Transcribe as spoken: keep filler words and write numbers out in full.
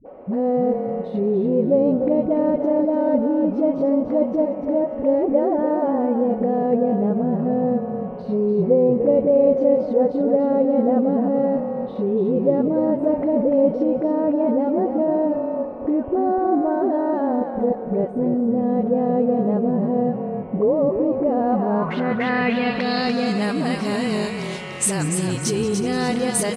श्रीवेङ्कटाचलाधीश शङ्खचक्रप्रदायकाय नमः। श्रीवेङ्कटेश श्वशुराय नमः। श्रीरमासखदेशिकाय नमः। कृपामात्रप्रसन्नार्याय नमः। गोपिकामोक्षदायकाय नमः। समीचीनार्य